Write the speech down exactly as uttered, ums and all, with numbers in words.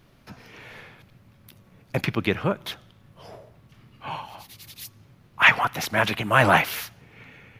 And people get hooked. Oh, I want this magic in my life.